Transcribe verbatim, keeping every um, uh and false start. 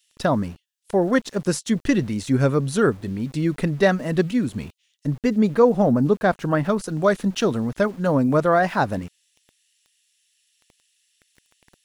Tell me, for which of the stupidities you have observed in me do you condemn and abuse me, and bid me go home and look after my house and wife and children without knowing whether I have any?